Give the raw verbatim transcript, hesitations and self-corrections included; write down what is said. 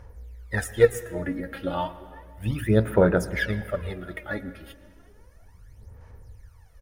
Erst jetzt wurde ihr klar, wie wertvoll das Geschenk von Henrik eigentlich ist.